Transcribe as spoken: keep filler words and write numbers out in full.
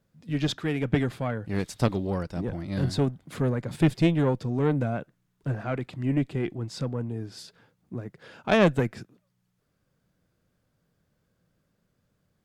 you're just creating a bigger fire. Yeah, it's a tug of war at that yeah. point. Yeah. And so for like a fifteen year old to learn that and how to communicate when someone is like, I had like